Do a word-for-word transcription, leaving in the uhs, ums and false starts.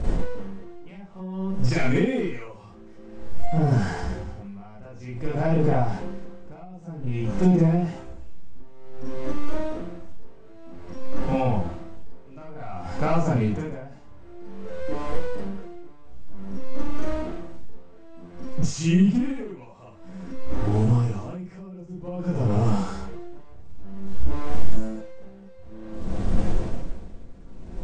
じゃねえよ。また実家帰るか。母さんに言っといてね。うん。だから母さんに言っといて。ちげえわ。お前相変わらずバカだな。